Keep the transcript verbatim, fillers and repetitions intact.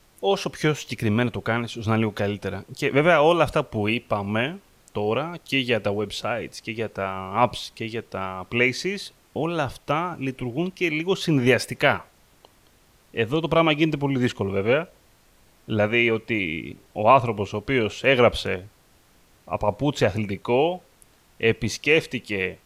όσο πιο συγκεκριμένα το κάνεις, ώστε να είναι λίγο καλύτερα. Και βέβαια όλα αυτά που είπαμε τώρα και για τα websites και για τα apps και για τα places, όλα αυτά λειτουργούν και λίγο συνδυαστικά. Εδώ το πράγμα γίνεται πολύ δύσκολο βέβαια. Δηλαδή ότι ο άνθρωπος ο οποίος έγραψε παπούτσι αθλητικό επισκέφτηκε